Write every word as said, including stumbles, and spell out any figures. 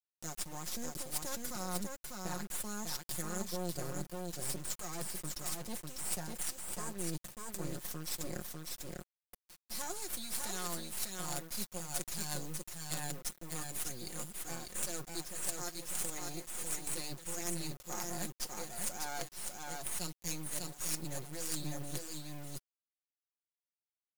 That's washington dot com backslash Kara Goldin. Subscribe for just fifty cents per week for your first year. First year. How have you found, found uh, people to come and work for you? Uh, so, because obviously it's a brand new product, it's uh, uh, something that's, you know, really unique.